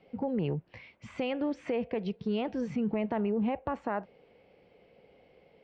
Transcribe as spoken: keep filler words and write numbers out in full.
cinco mil, sendo cerca de quinhentos e cinquenta mil repassados